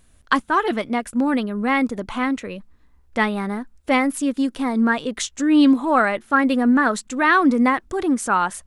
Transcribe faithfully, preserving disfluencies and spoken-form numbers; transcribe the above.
I thought of it next morning and ran to the pantry. Diana, fancy if you can my extreme horror at finding a mouse drowned in that pudding sauce.